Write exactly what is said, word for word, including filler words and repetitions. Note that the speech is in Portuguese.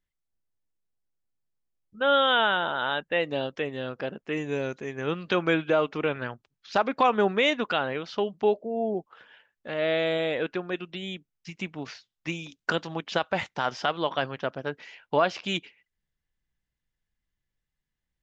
Não, tem não, tem não, cara, tem não, tem não. Eu não tenho medo de altura, não. Sabe qual é o meu medo, cara? Eu sou um pouco. É, eu tenho medo de, de tipo, de cantos muito apertados, sabe? Locais muito apertados. Eu acho que